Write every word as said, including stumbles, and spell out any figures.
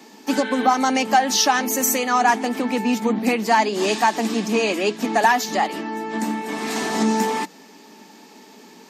को पुलवामा में कल शाम से सेना और आतंकियों के बीच मुठभेड़ जारी, एक आतंकी ढेर, एक की तलाश जारी।